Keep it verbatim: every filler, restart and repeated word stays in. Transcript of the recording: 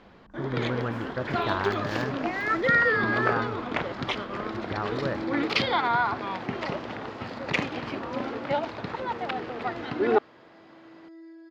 พรุ่งนี้มันวันหยุดราชการนะมียังยาวด้วย